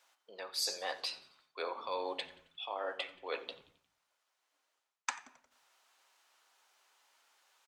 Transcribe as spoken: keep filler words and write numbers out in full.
No cement will hold hard wood.